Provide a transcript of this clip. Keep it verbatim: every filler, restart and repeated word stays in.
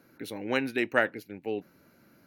on Wednesday, practiced in full.